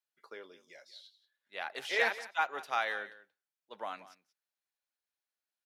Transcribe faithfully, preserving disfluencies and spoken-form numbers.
Clearly, yes. Yeah, if Shaq if, got retired, LeBron's